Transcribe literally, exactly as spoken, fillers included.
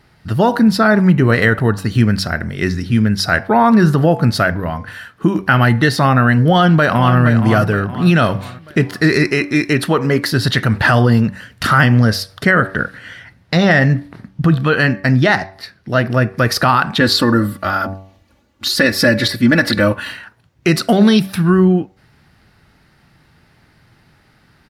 The Vulcan side of me, do I err towards the human side of me? Is the human side wrong? Is the Vulcan side wrong? Who am I dishonoring one by honoring by the honor, other? You know, it's it, it, it's what makes this such a compelling, timeless character. And but but and, and yet, like like like Scott just sort of uh, said said just a few minutes ago, it's only through